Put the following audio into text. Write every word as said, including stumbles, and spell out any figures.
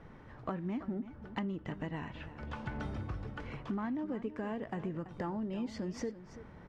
और मैं हूं अनीता बरार। मानव अधिकार अधिवक्ताओं ने संसद